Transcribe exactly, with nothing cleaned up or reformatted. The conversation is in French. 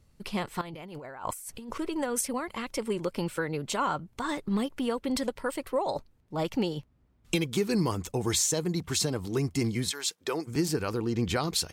you can't find anywhere else, including those who aren't actively looking for a new job, but might be open to the perfect role, like me. In a given month, over seventy percent of LinkedIn users don't visit other leading job sites.